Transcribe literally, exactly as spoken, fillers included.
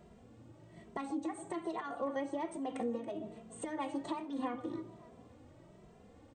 But he just stuck it out over here to make a living, so that he can be happy.